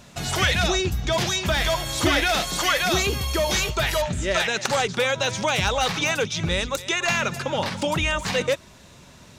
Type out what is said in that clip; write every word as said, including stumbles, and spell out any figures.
Straight up. We going back. Straight up. Straight up. We going back. Yeah, that's right, Bear. That's right. I love the energy, man. Let's get at him. Come on. forty ounce to the hip.